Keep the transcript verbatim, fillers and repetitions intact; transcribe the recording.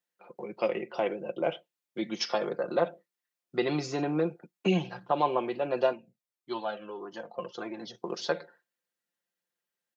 oy kaybederler ve güç kaybederler. Benim izlenimim tam anlamıyla neden yol ayrılığı olacağı konusuna gelecek olursak,